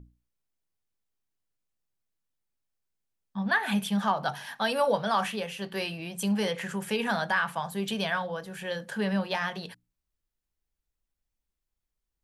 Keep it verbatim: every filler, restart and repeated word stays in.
哦，那还挺好的啊，因为我们老师也是对于经费的支出非常的大方，所以这点让我就是特别没有压力。